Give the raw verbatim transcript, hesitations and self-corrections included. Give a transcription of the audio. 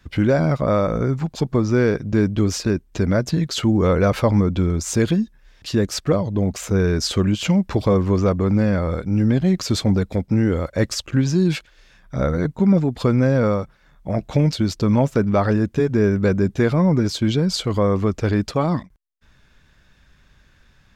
populaire, euh, vous proposez des dossiers thématiques sous euh, la forme de séries qui explorent donc ces solutions pour euh, vos abonnés euh, numériques. Ce sont des contenus euh, exclusifs. Euh, comment vous prenez euh, en compte justement cette variété des, bah, des terrains, des sujets sur euh, vos territoires ?